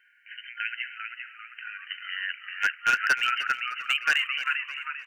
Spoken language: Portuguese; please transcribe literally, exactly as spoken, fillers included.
Exatamente, bem parecido.